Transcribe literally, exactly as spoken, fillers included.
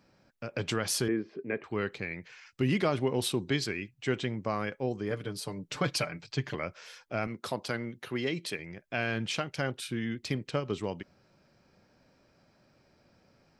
addresses, networking. But you guys were also busy, judging by all the evidence on Twitter in particular, um, content creating. And shout out to Tim Tubb as well.